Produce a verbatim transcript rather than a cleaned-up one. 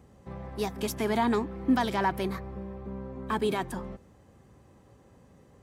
Y haz que este verano valga la pena. Avirato.